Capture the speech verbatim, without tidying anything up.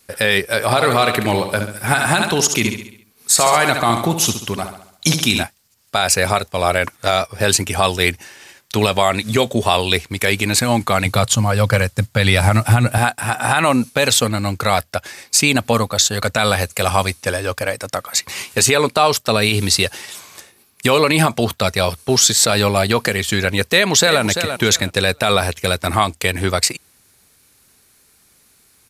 ei, Harry Harkimolla, hän, hän tuskin saa ainakaan kutsuttuna ikinä pääsee Hartwall Arena äh, Helsinki-halliin tulevaan joku halli, mikä ikinä se onkaan, niin katsomaan Jokereiden peliä. Hän, hän, hän, hän on persona non grata siinä porukassa, joka tällä hetkellä havittelee Jokereita takaisin. Ja siellä on taustalla ihmisiä, joilla on ihan puhtaat jauhot pussissaan, jolla on jokerisydän. Ja Teemu Selännekin työskentelee tällä hetkellä tämän hankkeen hyväksi.